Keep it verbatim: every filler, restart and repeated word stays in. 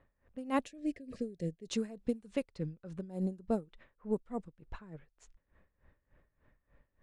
they naturally concluded that you had been the victim of the men in the boat, who were probably pirates.